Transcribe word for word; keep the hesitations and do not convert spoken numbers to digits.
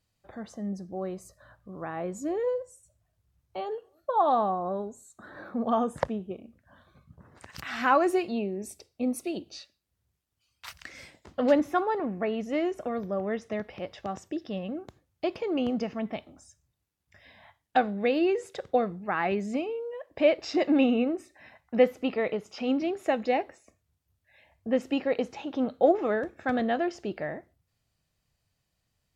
person's voice rises and falls while speaking. How is it used in speech? When someone raises or lowers their pitch while speaking, it can mean different things. A raised or rising pitch means the speaker is changing subjects, the speaker is taking over from another speaker,